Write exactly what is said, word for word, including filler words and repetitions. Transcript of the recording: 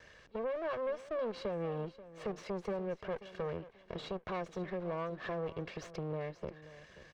You were not listening, Cherie, said Suzanne reproachfully, as she paused in her long, highly interesting narrative.